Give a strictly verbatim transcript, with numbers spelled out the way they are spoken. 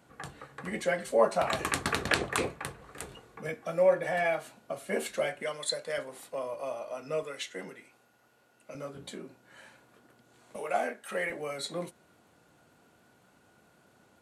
you can track it four times. But in order to have a fifth track, you almost have to have a, uh, uh, another extremity, another two. But what I created was a little